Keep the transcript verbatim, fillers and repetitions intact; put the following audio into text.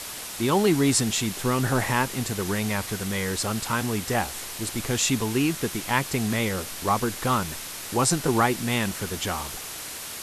The only reason she'd thrown her hat into the ring after the mayor's untimely death was because she believed that the acting mayor, Robert Gunn, wasn't the right man for the job.